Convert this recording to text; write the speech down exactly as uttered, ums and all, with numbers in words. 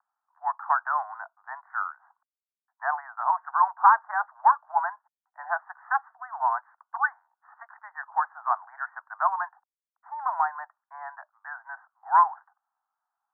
for Cardone Ventures. Natalie is the host of her own podcast, Workwoman, and has successfully launched three six-figure courses on leadership development, team alignment, and business growth.